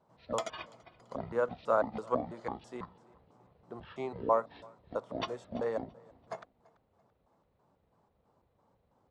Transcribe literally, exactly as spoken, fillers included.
So on the other side is what you can see the machine mark that's on this layer.